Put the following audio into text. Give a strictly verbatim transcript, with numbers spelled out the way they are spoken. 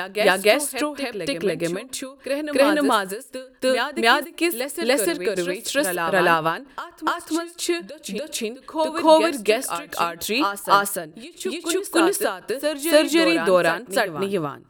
یا گیسٹروہیپٹک لیگمنٹ چھُ کرٛیٚہنہٕ مازَس تہٕ میادٕ کِس لیسر کرویچرس رلاوان اَتھ منٛز چھِ دٔچھِنۍ تہٕ کھووٕرۍ گیسٹرک آرٹری آسان یہِ چھُ کُنہِ ساتہٕ سرجری دوران ژٹنہٕ یِوان۔